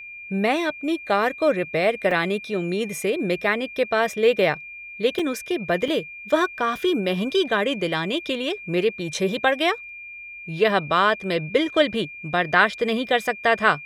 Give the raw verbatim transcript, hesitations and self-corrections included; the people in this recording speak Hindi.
मैं अपनी कार को रिपेयर कराने की उम्मीद से मैकेनिक के पास ले गया, लेकिन उसके बदले वह काफी महंगी गाड़ी दिलाने के लिए मेरे पीछे ही पड़ गया। यह बात मैं बिल्कुल भी बर्दाश्त नहीं कर सकता था।